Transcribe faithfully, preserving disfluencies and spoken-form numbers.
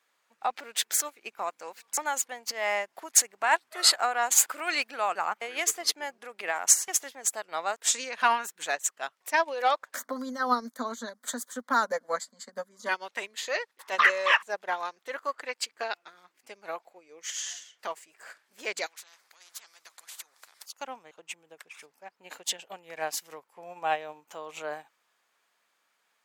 Oprócz psów i kotów. U nas będzie kucyk Bartuś oraz królik Lola. Jesteśmy drugi raz. Jesteśmy z Tarnowa. Przyjechałam z Brzeska. Cały rok wspominałam to, że przez przypadek właśnie się dowiedziałam o tej mszy. Wtedy zabrałam tylko krecika, a w tym roku już Tofik wiedział, że pojedziemy do kościółka. Skoro my chodzimy do kościółka, nie chociaż oni raz w roku mają to, że